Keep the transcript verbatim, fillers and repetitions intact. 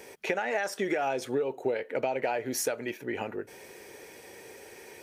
Can I ask you guys real quick about a guy who's seventy-three hundred?